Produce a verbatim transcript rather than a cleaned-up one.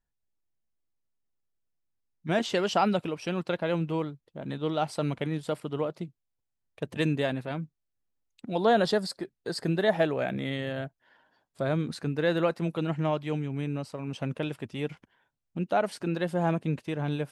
ماشي يا باشا، عندك الاوبشنين اللي قلت لك عليهم دول، يعني دول احسن مكانين يسافروا دلوقتي كترند يعني، فاهم؟ والله انا شايف اسك... اسكندريه حلوه يعني، فاهم؟ اسكندريه دلوقتي ممكن نروح نقعد يوم يومين مثلا، مش هنكلف كتير. وانت عارف اسكندريه فيها اماكن كتير هنلف.